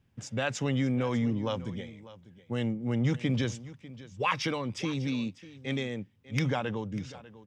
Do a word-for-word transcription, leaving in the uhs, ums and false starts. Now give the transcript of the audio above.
That's when you know you love the game. When when you can just watch it on T V and then you got to go do something.